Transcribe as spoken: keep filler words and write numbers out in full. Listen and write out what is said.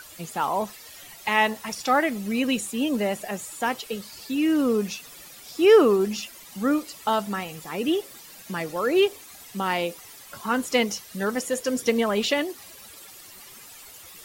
myself. And I started really seeing this as such a huge, huge root of my anxiety, my worry, my constant nervous system stimulation.